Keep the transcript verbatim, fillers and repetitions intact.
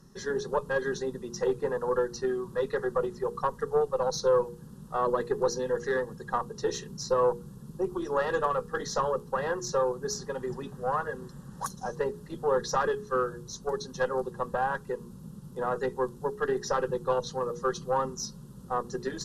measures, what measures need to be taken in order to make everybody feel comfortable, but also uh, like it wasn't interfering with the competition. So I think we landed on a pretty solid plan. So this is going to be week one, and I think people are excited for sports in general to come back. And, you know, I think we're, we're pretty excited that golf's one of the first ones um, to do